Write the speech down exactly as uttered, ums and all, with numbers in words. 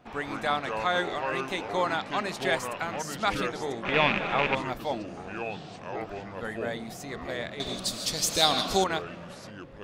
Bringing down a coyote on an in-kick corner on his chest and smashing the ball beyond Albon Lafont. Very rare you see a player able to chest down a corner